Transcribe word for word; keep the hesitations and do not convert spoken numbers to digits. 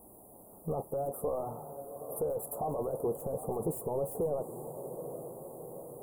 Not bad for a first time I reckon with Transformers. This one, let's see how I